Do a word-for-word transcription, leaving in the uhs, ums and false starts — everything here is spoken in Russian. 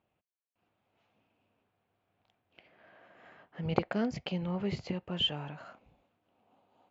американские новости о пожарах